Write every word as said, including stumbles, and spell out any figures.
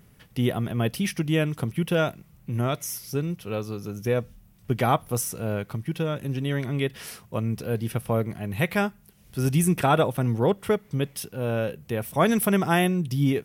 die am M I T studieren, Computer-Nerds sind oder so sehr begabt, was äh, Computer-Engineering angeht. Und äh, die verfolgen einen Hacker. Also die sind gerade auf einem Roadtrip mit äh, der Freundin von dem einen, die